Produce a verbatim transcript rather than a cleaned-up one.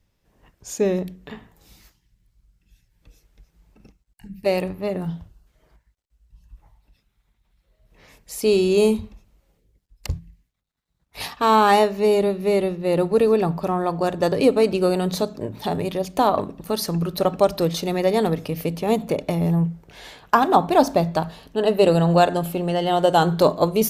Sì, è vero, è vero. Sì? Ah, è vero, è vero, è vero, pure quello ancora non l'ho guardato. Io poi dico che non so, cioè, in realtà forse è un brutto rapporto col cinema italiano perché effettivamente... eh, non- Ah no, però aspetta, non è vero che non guardo un film italiano da tanto. Ho visto